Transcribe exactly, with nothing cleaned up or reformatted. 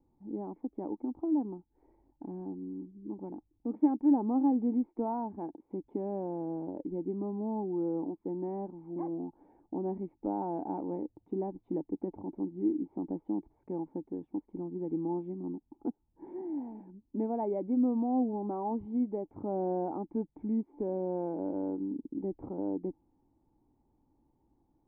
Il y a, en fait, il n'y a aucun problème. Euh, donc voilà. Donc c'est un peu la morale de l'histoire, c'est que euh, il y a des moments où euh, on s'énerve, où on on n'arrive pas à... Ah ouais, tu l'as, tu l'as peut-être entendu, il s'impatiente parce qu'en fait, je pense qu'il a envie d'aller manger maintenant. Mais voilà, il y a des moments où on a envie d'être euh, un peu plus... Euh, d'être, euh, d'être